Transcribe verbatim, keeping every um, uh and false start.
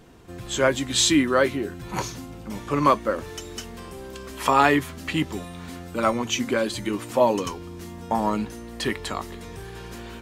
So as you can see right here, I'm gonna put them up there. Five people that I want you guys to go follow on TikTok.